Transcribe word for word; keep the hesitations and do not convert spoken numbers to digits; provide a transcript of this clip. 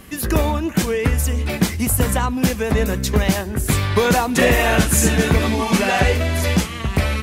He's going crazy. He says I'm living in a trance, but I'm dancing in the moonlight.